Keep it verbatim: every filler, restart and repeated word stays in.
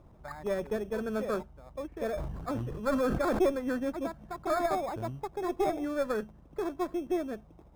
Yeah, get it, get him in there first. Oh shit. Get it. Oh shit. Rivers, god damn it, you're just... I got stuck in the hole. I got stuck in the hole. God damn you, Rivers. God fucking damn it.